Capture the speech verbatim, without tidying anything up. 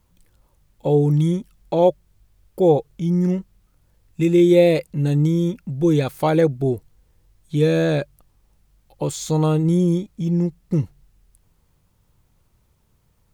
Ouni, oko, inyu, leleyɛ, nani, boyi, afale, bo, yɛ, osonani, inukun.